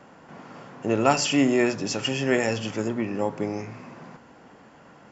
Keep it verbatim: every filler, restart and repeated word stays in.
in the last three years the success rate has been steadily dropping